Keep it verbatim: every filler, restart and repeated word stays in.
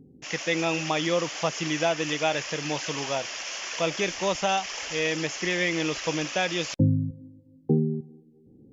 que tengan mayor facilidad de llegar a este hermoso lugar. Cualquier cosa eh, me escriben en los comentarios.